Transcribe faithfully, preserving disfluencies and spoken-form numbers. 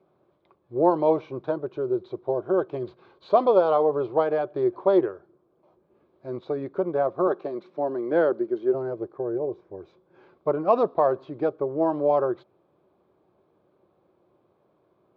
warm ocean temperature that support hurricanes. Some of that, however, is right at the equator. And so you couldn't have hurricanes forming there because you don't have the Coriolis force. But in other parts, you get the warm water.